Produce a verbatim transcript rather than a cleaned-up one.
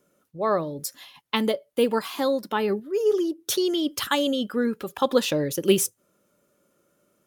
world, and that they were held by a really teeny tiny group of publishers, at least